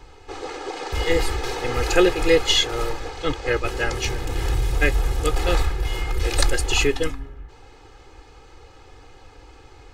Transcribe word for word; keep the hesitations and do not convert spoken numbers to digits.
Yes, immortality glitch, uh, don't care about damage or anything. Right, look at us. It's best to shoot him.